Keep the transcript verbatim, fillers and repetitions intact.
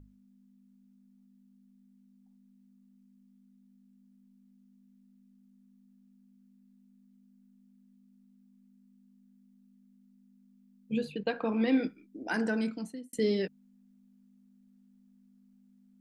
Je suis d'accord. Même un dernier conseil, c'est